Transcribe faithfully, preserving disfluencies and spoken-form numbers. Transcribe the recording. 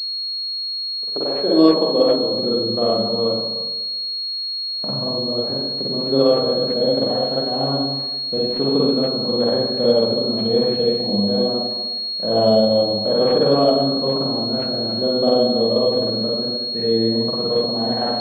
فالحكي الله فضل عز وجل البعض هو سبحان الله حتة المنظرة بتاعتها عشرين عام بتشوف الناس من كل حتة كل مشاهير شايفهم قدامك. فلو كده بقى بنتواصل مع الناس من خلال بقى المدورات الإنترنت بنتواصل مع أي حد.